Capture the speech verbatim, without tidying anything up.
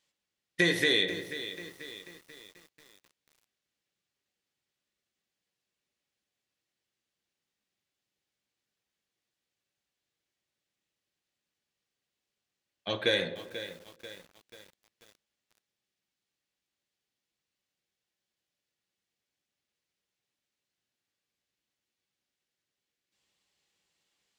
Sí, sí. Ok.